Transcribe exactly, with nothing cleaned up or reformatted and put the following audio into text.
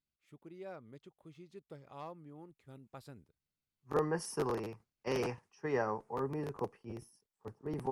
شُکریہ، مےٚ چھِ خوشی زِ تۄہہِ آو میون کھٮ۪ن پسنٛد. Vermicelli, a trio or musical piece for three